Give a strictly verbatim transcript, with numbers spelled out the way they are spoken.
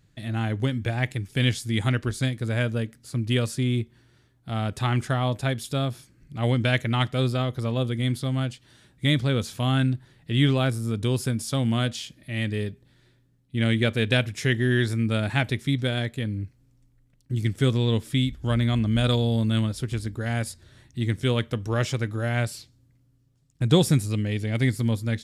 and I went back and finished the one hundred percent because I had like some D L C uh, time trial type stuff. I went back and knocked those out because I love the game so much. The gameplay was fun. It utilizes the DualSense so much, and it, you know, you got the adaptive triggers and the haptic feedback, and you can feel the little feet running on the metal, and then when it switches to grass, you can feel like the brush of the grass. And DualSense is amazing. I think it's the most next